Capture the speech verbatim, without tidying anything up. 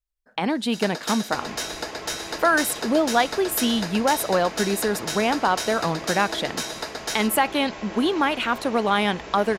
energy going to come from? First, we'll likely see U S oil producers ramp up their own production. And second, we might have to rely on other